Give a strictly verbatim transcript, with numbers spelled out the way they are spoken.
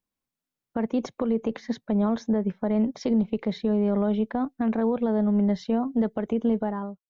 Partits polítics espanyols de diferent significació ideològica han rebut la denominació de Partit Liberal.